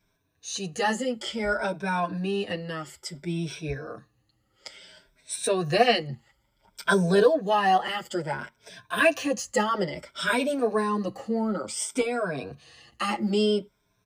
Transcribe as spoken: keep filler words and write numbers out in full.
She doesn't care about me enough to be here. So then, a little while after that, I catch Dominic hiding around the corner, staring at me